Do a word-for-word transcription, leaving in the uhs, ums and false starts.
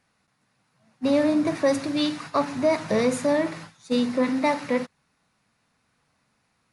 During the first week of the assault, she conducted